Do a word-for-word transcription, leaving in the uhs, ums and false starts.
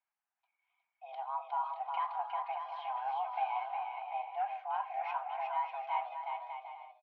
Il remporte quatre compétitions européennes et deux fois le championnat d'Italie.